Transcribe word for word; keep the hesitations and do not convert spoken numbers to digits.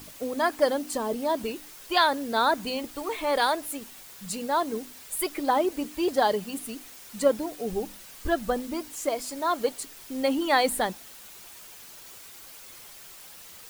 ਉਹਨਾਂ ਕਰਮਚਾਰੀਆਂ ਦੇ ਧਿਆਨ ਨਾ ਦੇਣ ਤੋਂ ਹੈਰਾਨ ਸੀ ਜਿਨ੍ਹਾਂ ਨੂੰ ਸਿਖਲਾਈ ਦਿੱਤੀ ਜਾ ਰਹੀ ਸੀ ਜਦੋਂ ਉਹ ਪ੍ਰਬੰਧਿਤ ਸੈਸ਼ਨਾਂ ਵਿੱਚ ਨਹੀਂ ਆਏ ਸਨ।